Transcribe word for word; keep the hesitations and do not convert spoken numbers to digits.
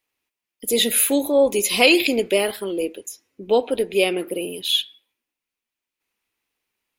It is in fûgel dy't heech yn de bergen libbet, boppe de beamgriens.